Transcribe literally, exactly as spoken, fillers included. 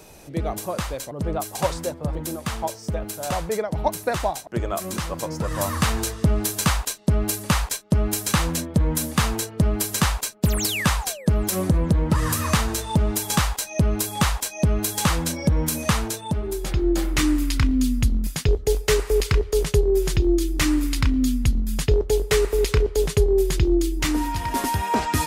Big up Hot Stepper. Big up Hot Stepper. Bigging up Hot Stepper. Bigging up Hot Stepper. Bigging up Mister Hot Stepper.